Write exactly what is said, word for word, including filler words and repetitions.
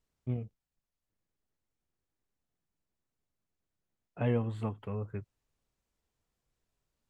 مم. ايوه بالظبط هو كده.